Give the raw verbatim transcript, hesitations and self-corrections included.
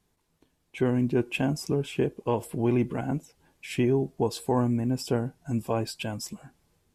During the chancellorship of Willy Brandt, Scheel was foreign minister and vice-chancellor.